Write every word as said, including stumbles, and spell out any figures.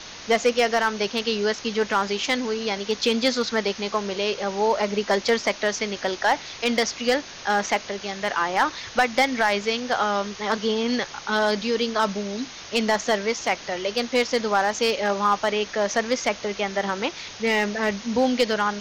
जैसे कि अगर हम देखें कि यूएस की जो ट्रांजिशन हुई यानी कि चेंजेस उसमें देखने को मिले, वो एग्रीकल्चर सेक्टर से निकलकर इंडस्ट्रियल सेक्टर के अंदर आया, but then rising again during a boom in the service sector. लेकिन फिर से दोबारा से uh, वहाँ पर एक सर्विस uh, सेक्टर के अंदर हमें बूम uh, के दौरान